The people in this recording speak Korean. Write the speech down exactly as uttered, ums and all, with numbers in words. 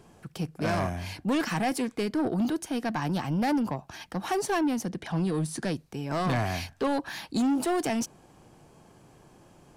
좋겠고요. 네. 물 갈아줄 때도 온도 차이가 많이 안 나는 거. 그러니까 환수하면서도 병이 올 수가 있대요. 네. 또 인조 장시